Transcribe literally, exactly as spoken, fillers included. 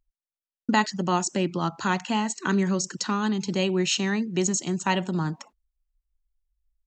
Back to the Boss Babe Blog Podcast. I'm your host, Katan, and today we're sharing Business Insight of the Month.